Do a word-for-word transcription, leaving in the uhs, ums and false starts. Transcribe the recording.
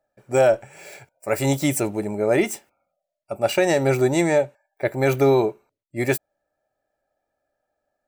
Да. Про финикийцев будем говорить. Отношения между ними, как между юрис...